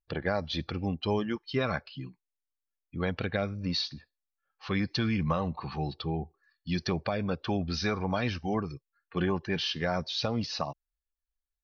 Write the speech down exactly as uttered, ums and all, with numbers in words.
empregados e perguntou-lhe o que era aquilo. E o empregado disse-lhe: foi o teu irmão que voltou, e o teu pai matou o bezerro mais gordo, por ele ter chegado são e salvo.